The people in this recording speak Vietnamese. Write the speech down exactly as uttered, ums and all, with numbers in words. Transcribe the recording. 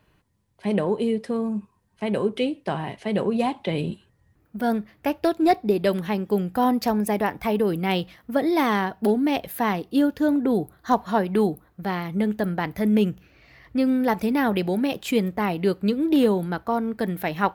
phải đủ yêu thương, phải đủ trí tuệ, phải đủ giá trị. Vâng, cách tốt nhất để đồng hành cùng con trong giai đoạn thay đổi này vẫn là bố mẹ phải yêu thương đủ, học hỏi đủ và nâng tầm bản thân mình. Nhưng làm thế nào để bố mẹ truyền tải được những điều mà con cần phải học